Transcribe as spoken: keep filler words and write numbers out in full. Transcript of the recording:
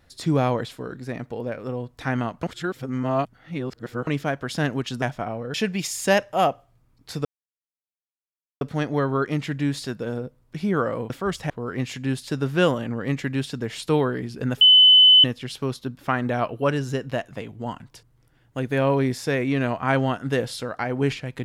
two hours, for example, that little timeout for twenty-five percent, which is half hour, should be set up to the, the point where we're introduced to the hero. The first half, we're introduced to the villain, we're introduced to their stories, and the minutes you're supposed to find out what is it that they want. Like they always say, you know, I want this, or I wish I could